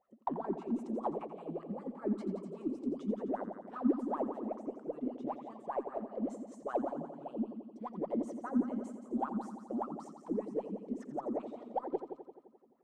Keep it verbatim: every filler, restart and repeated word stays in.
Approaches to finding when proteins used in gingerbread help side effects include injections like redness, swelling, pain, tenderness, firmness, lumps, lumps, bruising, discoloration, or